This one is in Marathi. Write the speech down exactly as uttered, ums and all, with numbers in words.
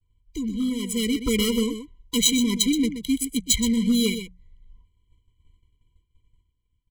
तुम्ही आजारी पडावं अशी माझी नक्कीच इच्छा नाहीये.